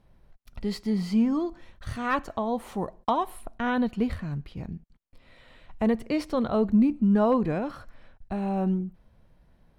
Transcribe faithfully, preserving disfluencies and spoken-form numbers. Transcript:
Dus de ziel gaat al vooraf aan het lichaampje. En het is dan ook niet nodig um,